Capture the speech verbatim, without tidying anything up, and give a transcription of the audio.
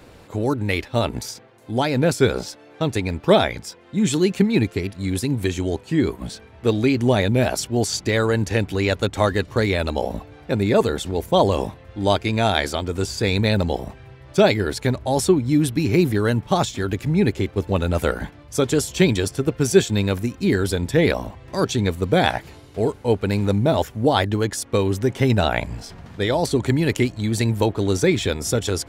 coordinate hunts. Lionesses, hunting and prides, usually communicate using visual cues. The lead lioness will stare intently at the target prey animal, and the others will follow, locking eyes onto the same animal. Tigers can also use behavior and posture to communicate with one another, such as changes to the positioning of the ears and tail, arching of the back, or opening the mouth wide to expose the canines. They also communicate using vocalizations such as